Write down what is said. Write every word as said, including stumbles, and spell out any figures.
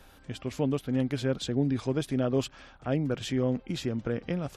Estos fondos tenían que ser, según dijo, destinados a inversión y siempre en la